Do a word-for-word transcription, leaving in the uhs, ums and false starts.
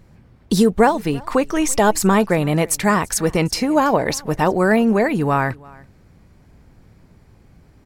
Ubrelvy quickly stops migraine in its tracks within two hours without worrying where you are.